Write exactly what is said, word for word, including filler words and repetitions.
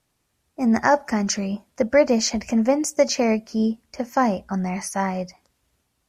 In the upcountry, the British had convinced the Cherokee to fight on their side.